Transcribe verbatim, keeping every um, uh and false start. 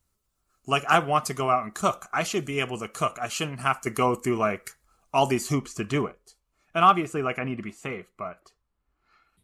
like, I want to go out and cook. I should be able to cook. I shouldn't have to go through, like, all these hoops to do it. And obviously, like, I need to be safe, but